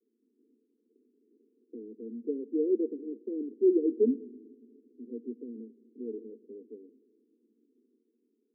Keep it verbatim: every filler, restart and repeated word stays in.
So um, if you're able to have Psalm three open, I hope you find that really helpful as well.